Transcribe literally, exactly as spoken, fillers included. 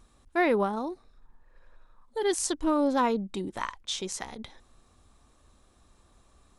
Very well. Let us suppose I do that, she said.